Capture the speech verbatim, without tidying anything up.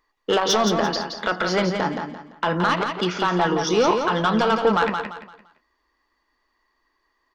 Les ondes representen el mar i fan al·lusió al nom de la comarca.